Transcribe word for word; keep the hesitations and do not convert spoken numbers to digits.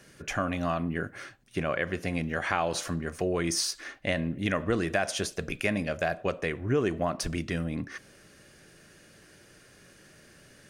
turning on your, you know, everything in your house from your voice. And, you know, really that's just the beginning of that, what they really want to be doing.